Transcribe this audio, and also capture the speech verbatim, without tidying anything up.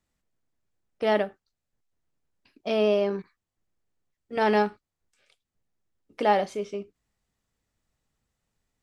Claro. Eh, no, no, claro, sí, sí.